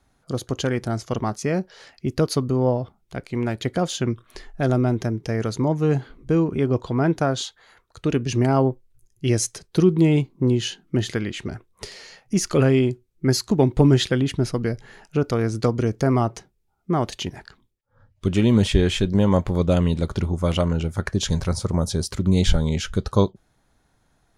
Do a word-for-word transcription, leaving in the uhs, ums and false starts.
rozpoczęli transformację i to, co było takim najciekawszym elementem tej rozmowy, był jego komentarz, który brzmiał: jest trudniej niż myśleliśmy. I z kolei my z Kubą pomyśleliśmy sobie, że to jest dobry temat na odcinek. Podzielimy się siedmioma powodami, dla których uważamy, że faktycznie transformacja jest trudniejsza niż kto...